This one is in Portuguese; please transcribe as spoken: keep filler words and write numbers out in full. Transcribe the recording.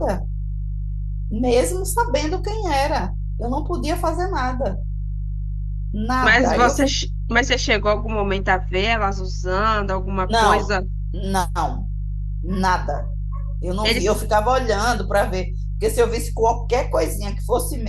mesmo sabendo quem era. Eu não podia fazer nada. Mas Nada. Eu, você, che- mas você chegou algum momento a ver elas usando alguma não, coisa? não, nada. Eu não vi, eu Eles ficava olhando para ver. Porque se eu visse qualquer coisinha que fosse